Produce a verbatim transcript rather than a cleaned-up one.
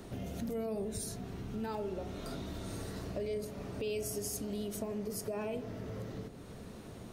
Bros, now look. I'll just paste this leaf on this guy.